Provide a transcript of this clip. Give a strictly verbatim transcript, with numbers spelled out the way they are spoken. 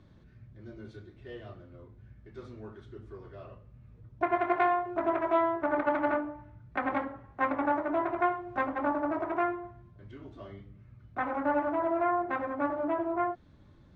and then there's a decay on the note, it doesn't work as good for legato. And dual tonguing.